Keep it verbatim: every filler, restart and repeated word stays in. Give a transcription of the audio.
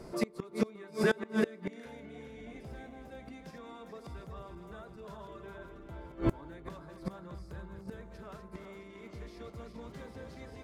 توی زندگی زندگی جا باسه من نداره با نگاهت منو زنده کردی که شد از مدت